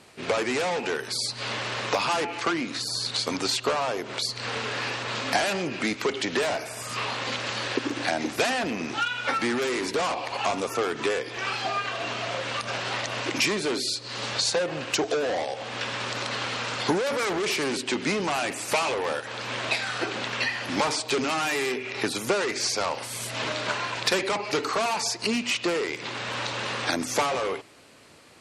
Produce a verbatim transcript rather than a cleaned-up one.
by the elders, the high priests, and the scribes, and be put to death, and then be raised up on the third day. Jesus said to all, "Whoever wishes to be my follower must deny his very self, take up the cross each day, and follow